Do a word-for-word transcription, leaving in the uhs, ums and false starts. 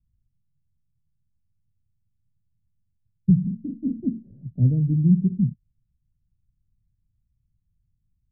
Adam bildiğin tutmuş.